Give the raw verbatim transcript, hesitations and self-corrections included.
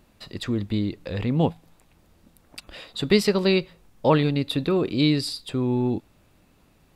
it will be uh, removed. So basically all you need to do is to